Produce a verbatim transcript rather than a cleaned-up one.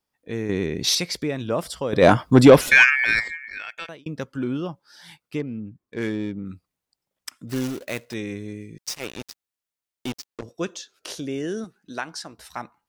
øh, Shakespeare in Love, tror jeg det er, hvor de opfører, der er en, der bløder gennem øh, ved at øh, tage et, et rødt klæde langsomt frem,